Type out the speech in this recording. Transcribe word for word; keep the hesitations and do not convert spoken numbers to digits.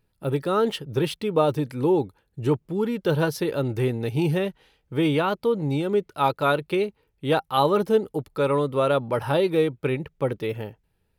अधिकांश दृष्टिबाधित लोग जो पूरी तरह से अंधे नहीं हैं, वे या तो नियमित आकार के या आवर्धन उपकरणों द्वारा बढ़ाए गए प्रिंट पढ़ते हैं।